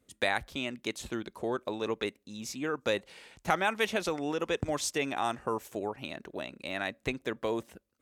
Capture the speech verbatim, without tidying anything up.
backhand gets through the court a little bit easier, but Tomljanovic has a little bit more sting on her forehand wing, and I think they're both